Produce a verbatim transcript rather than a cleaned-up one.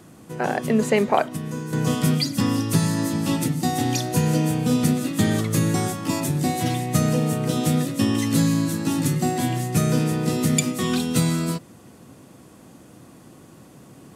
uh, in the same pot.